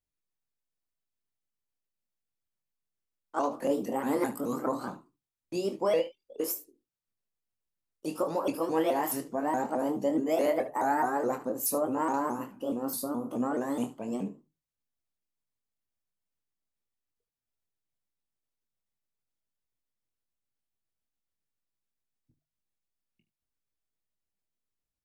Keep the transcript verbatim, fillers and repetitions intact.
Ok, trabaja en la Cruz Roja. Y pues, ¿y cómo, y cómo le haces para, para entender a las personas que no son, que no hablan español?